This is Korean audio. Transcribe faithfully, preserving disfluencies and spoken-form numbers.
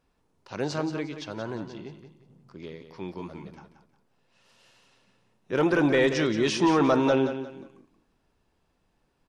다른 사람들에게 전하는지 그게 궁금합니다. 여러분들은 매주 예수님을 만날